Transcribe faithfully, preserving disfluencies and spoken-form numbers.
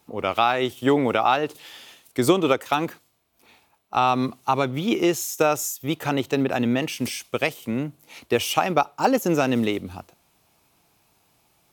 oder reich, jung oder alt, gesund oder krank. Ähm, aber wie ist das, wie kann ich denn mit einem Menschen sprechen, der scheinbar alles in seinem Leben hat?